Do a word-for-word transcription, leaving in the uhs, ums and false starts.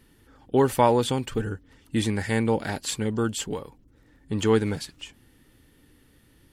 or follow us on Twitter using the handle at snowbirdswo. Enjoy the message.